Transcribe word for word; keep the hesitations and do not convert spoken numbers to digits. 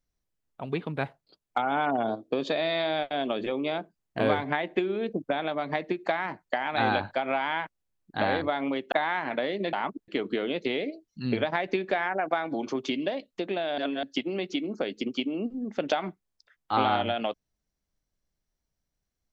Ông biết không ta? À, tôi sẽ nói dấu nhá. Ừ. Vàng hai tư thực ra là vàng hai tư K, K này à. là carat. Đấy, à. vàng mười K, đấy, nó tám kiểu kiểu như thế. Ừ. Thực ra hai tư K là vàng bốn số chín đấy, tức là chín mươi chín phẩy chín chín phần trăm à. là, là nó